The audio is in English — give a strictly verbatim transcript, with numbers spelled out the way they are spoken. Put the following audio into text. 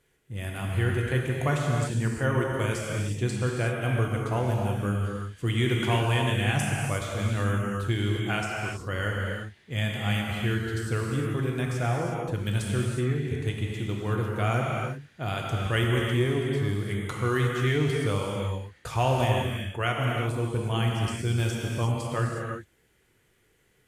And I'm here to take your questions and your prayer requests, and you just heard that number, the call-in number, for you to call in and ask a question or to ask for prayer. And I am here to serve you for the next hour, to minister to you, to take you to the Word of God, uh, to pray with you, to encourage you. So call in, grab one of those open lines as soon as the phone starts